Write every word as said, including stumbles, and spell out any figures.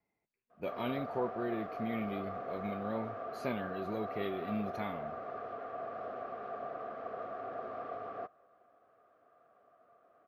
The unincorporated community of Monroe Center is located in the town.